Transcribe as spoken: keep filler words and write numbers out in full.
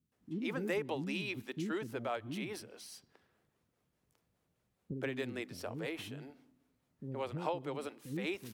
Even they believed the truth about Jesus, but it didn't lead to salvation. It wasn't hope, it wasn't faith